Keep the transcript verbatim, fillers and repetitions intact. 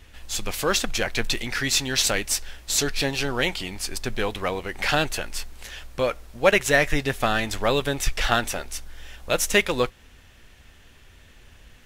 So the first objective to increasing your site's search engine rankings is to build relevant content. But what exactly defines relevant content? Let's take a look.